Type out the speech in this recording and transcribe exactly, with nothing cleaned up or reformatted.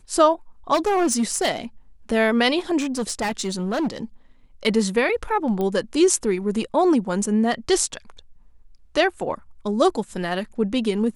So, although, as you say, there are many hundreds of statues in London, it is very probable that these three were the only ones in that district. Therefore, a local fanatic would begin with